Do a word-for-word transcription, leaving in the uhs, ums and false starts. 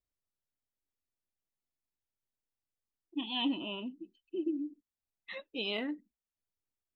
Mm-mm, mm-mm. Iya.